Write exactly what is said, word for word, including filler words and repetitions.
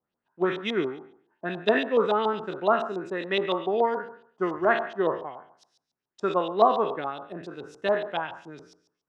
with you, and then goes on to bless them and say, may the Lord direct your hearts to the love of God and to the steadfastness